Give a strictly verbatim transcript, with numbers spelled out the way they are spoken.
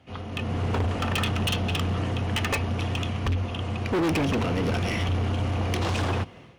これでいきましょうかね、じゃあね。